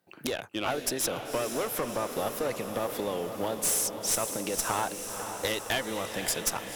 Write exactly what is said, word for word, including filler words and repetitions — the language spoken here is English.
Yeah, you know? I would say so. But we're from Buffalo. I feel like in Buffalo, once something gets hot, it everyone thinks it's hot.